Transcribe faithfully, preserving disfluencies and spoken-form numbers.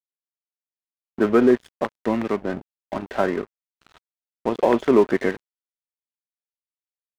The village of Donrebon, Ontario, was also located.